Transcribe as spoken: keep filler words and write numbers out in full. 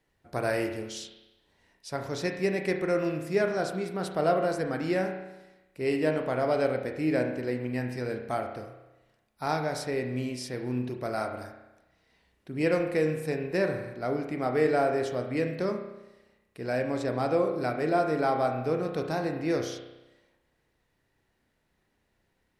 para ellos. San José tiene que pronunciar las mismas palabras de María que ella no paraba de repetir ante la inminencia del parto. Hágase en mí según tu palabra. Tuvieron que encender la última vela de su adviento, que la hemos llamado la vela del abandono total en Dios.